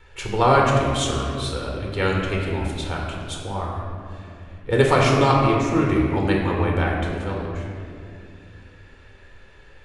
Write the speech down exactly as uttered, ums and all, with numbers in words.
"'Tis obliged to you, sir," he said, again taking off his hat to the squire. "And if I shall not be intruding, I'll make my way back to the village."